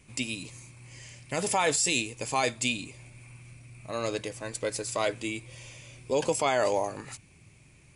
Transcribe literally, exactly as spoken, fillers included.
D. Not the five C, the five D. I don't know the difference, but it says five D. Local fire alarm.